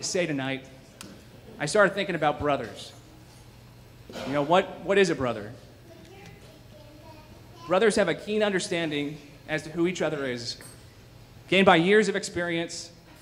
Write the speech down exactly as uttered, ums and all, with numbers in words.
say tonight, I started thinking about brothers. You know, what, what is a brother? Brothers have a keen understanding as to who each other is, gained by years of experience,